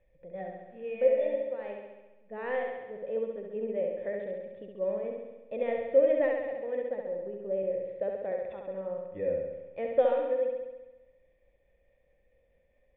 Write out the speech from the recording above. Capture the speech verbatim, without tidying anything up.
something else. Yeah. But then it's like God was able to give me the encouragement to keep going. And as soon as I kept going, it's like a week later, stuff starts popping off. Yeah. And so I'm really